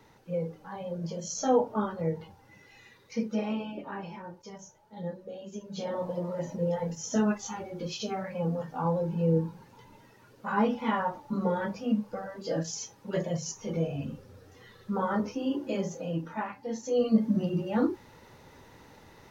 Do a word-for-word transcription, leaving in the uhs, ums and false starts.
it. I am just so honored. Today I have just an amazing gentleman with me. I'm so excited to share him with all of you. I have Monty Burgess with us today. Monty is a practicing medium.